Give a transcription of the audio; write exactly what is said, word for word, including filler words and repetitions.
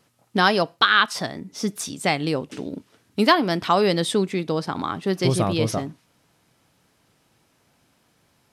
然后有八成是挤在六都。你知道你们桃园的数据多少吗？就是这些毕业生